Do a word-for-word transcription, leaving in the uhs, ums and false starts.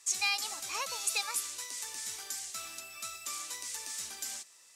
しないにも耐えてみせます。